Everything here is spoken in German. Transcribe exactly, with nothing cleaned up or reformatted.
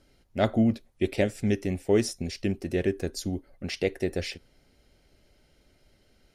Na gut, wir kämpfen mit den Fäusten, stimmte der Ritter zu und steckte das Schwert